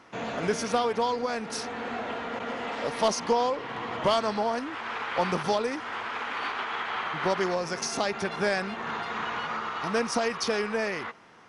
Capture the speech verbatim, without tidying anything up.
And this is how it all went. The first goal, Bernard Moyne on the volley. Bobby was excited then. And then Said Chayune